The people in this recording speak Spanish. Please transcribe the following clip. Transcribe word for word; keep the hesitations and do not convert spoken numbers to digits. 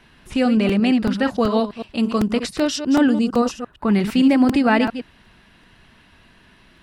de elementos de juego en contextos no lúdicos con el fin de motivar y